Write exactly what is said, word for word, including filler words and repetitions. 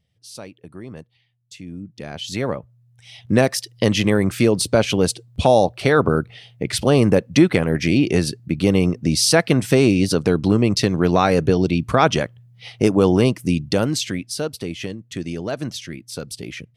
site agreement two dash zero. Next, engineering field specialist Paul Kerberg explained that Duke Energy is beginning the second phase of their Bloomington Reliability Project. It will link the Dunn Street substation to the eleventh Street substation.